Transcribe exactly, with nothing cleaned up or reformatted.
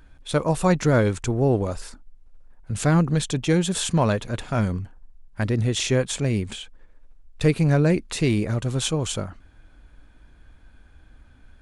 So off I drove to Walworth, and found Mister Joseph Smollett at home, and in his shirt-sleeves, taking a late tea out of a saucer.